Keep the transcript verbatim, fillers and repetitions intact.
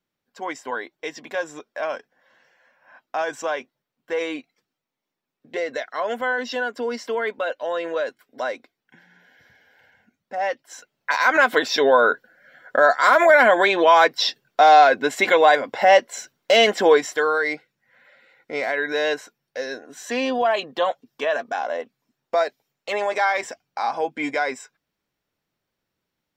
Toy Story. It's because uh, uh, it's like they did their own version of Toy Story, but only with like pets. I- I'm not for sure. Or I'm gonna rewatch uh, The Secret Life of Pets and Toy Story after this and see what I don't get about it. But anyway, guys, I hope you guys